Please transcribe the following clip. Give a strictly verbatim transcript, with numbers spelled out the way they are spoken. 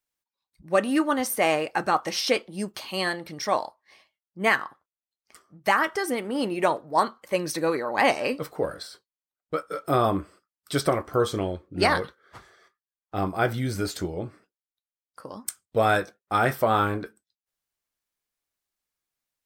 What do you want to say about the shit you can control? Now, that doesn't mean you don't want things to go your way. Of course. But um, just on a personal yeah. note, um, I've used this tool. Cool. But I find